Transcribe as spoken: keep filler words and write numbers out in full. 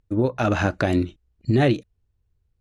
nibo abahakani nari